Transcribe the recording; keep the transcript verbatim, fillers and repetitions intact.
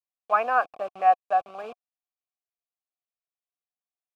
"Why not?" said Ned suddenly.